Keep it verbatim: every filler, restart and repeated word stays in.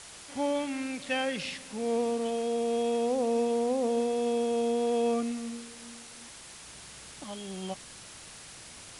هم تشكرون. الله